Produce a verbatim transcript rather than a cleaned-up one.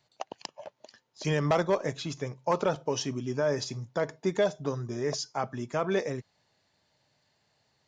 Sin embargo, existen otras posibilidades sintácticas donde es aplicable el